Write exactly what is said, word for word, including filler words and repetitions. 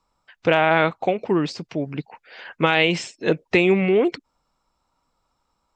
para concurso público. Mas eu tenho muito